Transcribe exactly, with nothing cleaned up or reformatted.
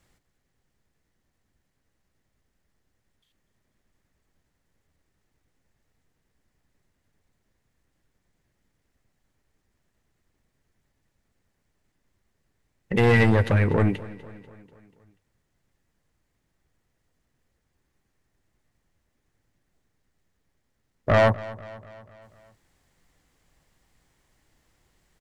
ايه هي؟ طيب قول لي. اه.